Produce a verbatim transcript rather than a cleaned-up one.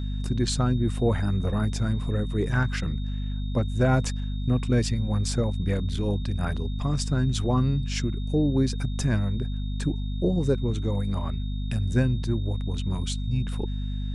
to decide beforehand the right time for every action, but that, not letting oneself be absorbed in idle pastimes, one should always attend to all that was going on, and then do what was most needful.